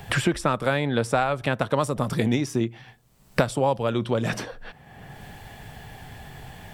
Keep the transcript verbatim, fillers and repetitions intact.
Tous ceux qui s'entraînent le savent, quand tu recommences à t'entraîner, c'est t'asseoir pour aller aux toilettes.